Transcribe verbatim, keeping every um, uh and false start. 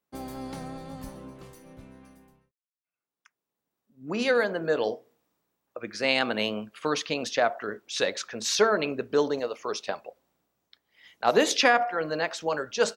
We are in the middle of examining First Kings chapter six concerning the building of the first temple. Now this chapter and the next one are just